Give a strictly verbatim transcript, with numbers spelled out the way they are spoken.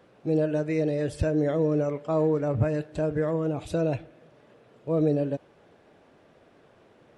من الذين يستمعون القول فيتبعون أحسنه ومن الذين